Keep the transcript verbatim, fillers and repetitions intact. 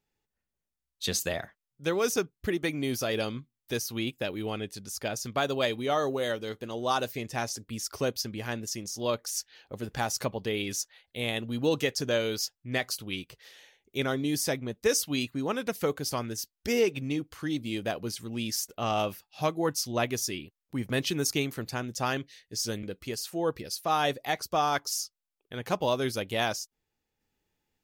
just there. There was a pretty big news item this week that we wanted to discuss. And by the way, we are aware there have been a lot of Fantastic Beasts clips and behind the scenes looks over the past couple days, and we will get to those next week. In our news segment this week, we wanted to focus on this big new preview that was released of Hogwarts Legacy. We've mentioned this game from time to time. This is on the P S four, P S five, Xbox, and a couple others, I guess.